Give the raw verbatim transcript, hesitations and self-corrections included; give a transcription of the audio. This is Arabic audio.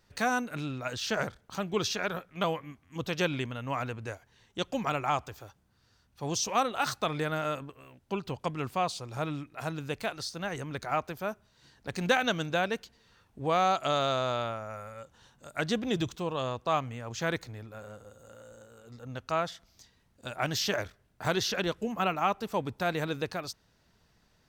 كان الشعر، خلينا نقول الشعر نوع متجلي من أنواع الإبداع يقوم على العاطفة. فهو السؤال الأخطر اللي أنا قلته قبل الفاصل، هل هل الذكاء الاصطناعي يملك عاطفة؟ لكن دعنا من ذلك وأجبني دكتور طامي أو شاركني النقاش عن الشعر. هل الشعر يقوم على العاطفة، وبالتالي هل الذكاء